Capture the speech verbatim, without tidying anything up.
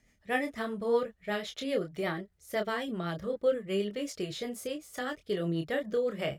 रणथंभौर राष्ट्रीय उद्यान Sawai Madhopur railway station से सात किलोमीटर दूर है।